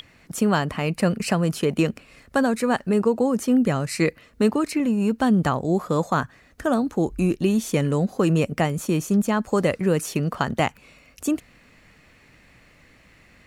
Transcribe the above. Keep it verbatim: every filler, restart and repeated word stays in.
青瓦台称尚未确定。半岛之外，美国国务卿表示，美国致力于半岛无核化。特朗普与李显龙会面，感谢新加坡的热情款待。今天